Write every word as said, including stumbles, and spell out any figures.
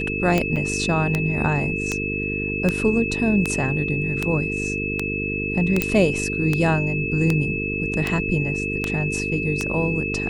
Brightness shone in her eyes. A fuller tone sounded in her voice, and her face grew young and blooming with the happiness that transfigures all it touches.